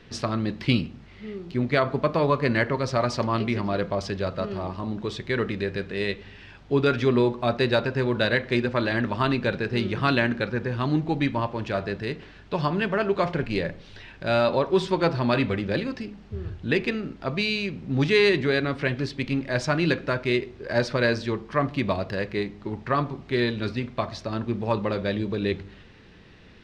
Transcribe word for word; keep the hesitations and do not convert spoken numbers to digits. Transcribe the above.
पाकिस्तान में थी, क्योंकि आपको पता होगा कि नेटो का सारा सामान भी हमारे पास से जाता था, हम उनको सिक्योरिटी देते थे। उधर जो लोग आते जाते थे वो डायरेक्ट कई दफ़ा लैंड वहाँ नहीं करते थे, यहाँ लैंड करते थे, हम उनको भी वहाँ पहुँचाते थे। तो हमने बड़ा लुक आफ्टर किया है और उस वक़्त हमारी बड़ी वैल्यू थी। लेकिन अभी मुझे जो है ना फ्रेंकली स्पीकिंग ऐसा नहीं लगता कि एज़ फार एज़ जो ट्रंप की बात है कि ट्रंप के नज़दीक पाकिस्तान कोई बहुत बड़ा वैल्यूबल एक